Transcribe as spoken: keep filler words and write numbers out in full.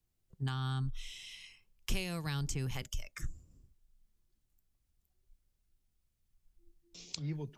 Nam. K O round two, head kick. Evil